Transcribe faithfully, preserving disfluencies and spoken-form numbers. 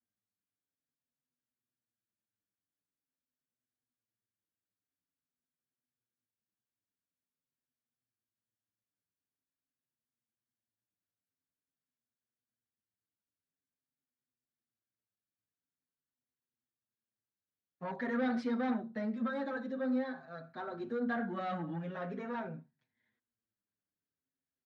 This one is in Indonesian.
Oke deh bang, siap bang. Thank you bang ya kalau gitu bang ya. Eh, kalau gitu ntar gua hubungin lagi deh bang.